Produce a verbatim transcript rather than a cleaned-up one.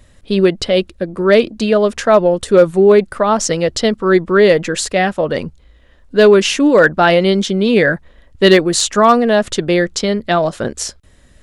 He would take a great deal of trouble to avoid crossing a temporary bridge or scaffolding, though assured by an engineer that it was strong enough to bear ten elephants.